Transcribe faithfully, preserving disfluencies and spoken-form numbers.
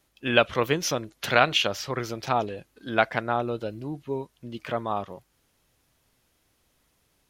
La provincon tranĉas horizontale la kanalo Danubo-Nigra Maro.